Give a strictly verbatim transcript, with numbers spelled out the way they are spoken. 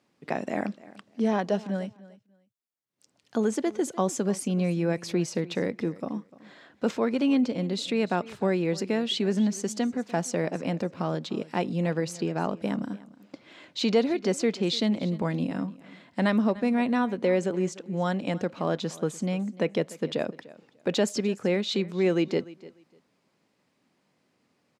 go there. Yeah, definitely. Elizabeth is also a senior U X researcher at Google. Before getting into industry about four years ago, she was an assistant professor of anthropology at University of Alabama. She did her dissertation in Borneo, and I'm hoping right now that there is at least one anthropologist listening that gets the joke. But just to be clear, she really did